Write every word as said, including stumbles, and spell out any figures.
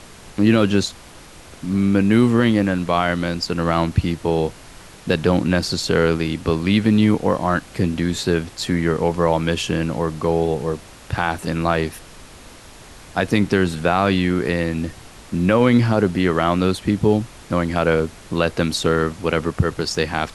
you know, just maneuvering in environments and around people that don't necessarily believe in you or aren't conducive to your overall mission or goal or path in life. I think there's value in knowing how to be around those people, knowing how to let them serve whatever purpose they have